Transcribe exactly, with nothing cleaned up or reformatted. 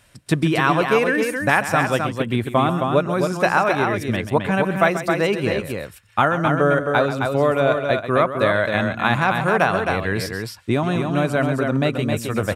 To be, to be alligators? alligators? That sounds that like sounds it could like be, it fun. be fun. What noises what do alligators, alligators make? What kind of what advice, advice do they give? give? I, remember I remember I was in Florida, I, Florida, I grew up there, and I have heard alligators. The only noise I remember them making is sort of a